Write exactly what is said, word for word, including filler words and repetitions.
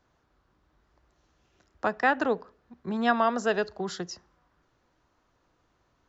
пока друг меня мама зовет кушать